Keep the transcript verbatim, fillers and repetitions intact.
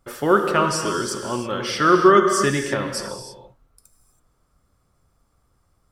Four councillors on the Sherbrooke City Council.